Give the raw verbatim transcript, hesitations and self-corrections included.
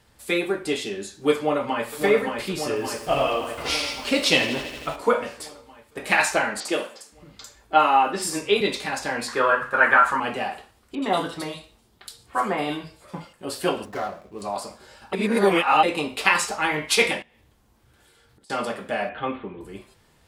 favorite dishes with one of my favorite one of my, pieces of, of kitchen equipment, the cast iron skillet. Uh, this is an eight inch cast iron skillet that I got from my dad. He mailed it to me from Maine. It was filled with garlic. It was awesome. I'm making cast iron chicken. Sounds like a bad kung fu movie.